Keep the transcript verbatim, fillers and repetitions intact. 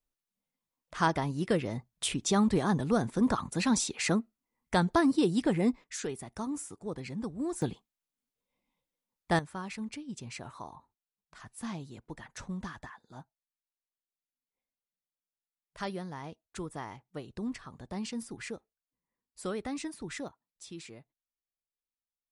他敢一个人去江对岸的乱坟岗子上写生，敢半夜一个人睡在刚死过的人的屋子里。但发生这件事后，他再也不敢冲大胆了。他原来住在伪东厂的单身宿舍，所谓单身宿舍，其实